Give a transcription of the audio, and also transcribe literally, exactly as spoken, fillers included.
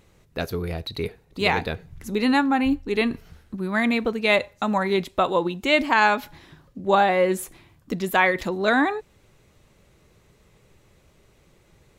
that's what we had to do. To yeah, because we didn't have money. We didn't. We weren't able to get a mortgage. But what we did have was the desire to learn.